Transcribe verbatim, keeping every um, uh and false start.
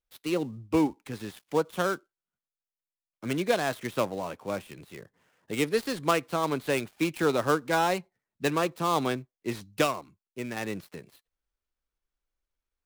steel boot because his foot's hurt? I mean, you got to ask yourself a lot of questions here. Like, if this is Mike Tomlin saying feature the hurt guy, then Mike Tomlin is dumb in that instance.